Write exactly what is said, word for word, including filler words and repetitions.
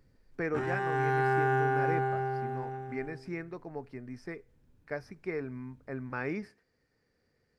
pero ya no viene siendo una arepa, sino viene siendo como quien dice casi que el, el maíz